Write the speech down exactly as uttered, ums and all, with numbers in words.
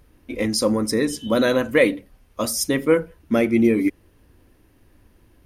And someone says, banana bread, a sniffer might be near you.